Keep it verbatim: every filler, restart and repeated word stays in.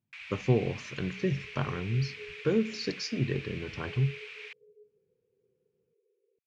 The fourth and fifth Barons both succeeded in the title.